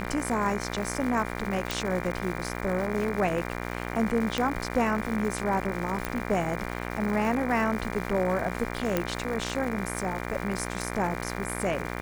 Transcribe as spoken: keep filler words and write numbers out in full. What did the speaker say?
opened his eyes just enough to make sure that he was thoroughly awake, and then jumped down from his rather lofty bed and ran around to the door of the cage to assure himself that Mister Stubbs was safe.